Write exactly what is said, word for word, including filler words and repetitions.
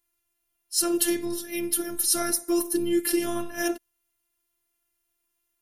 Some tables aim to emphasize both the nucleon and